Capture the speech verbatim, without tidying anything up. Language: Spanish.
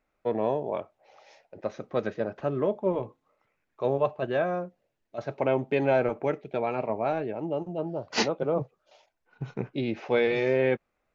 ¿no? Bueno, entonces pues decían, estás loco, ¿cómo vas para allá? Vas a poner un pie en el aeropuerto y te van a robar. Y yo, anda, anda, anda, que no, que no. Y fue